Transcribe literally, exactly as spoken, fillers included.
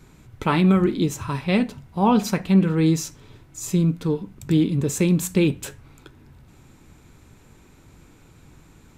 Primary is ahead, all secondaries seem to be in the same state.